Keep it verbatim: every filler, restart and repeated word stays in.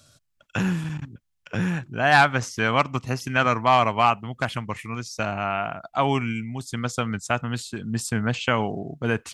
لا يا عم، بس برضه تحس ان الاربعه ورا بعض ممكن عشان برشلونه لسه اول موسم مثلا من ساعه ما ميسي ميسي مشى وبدات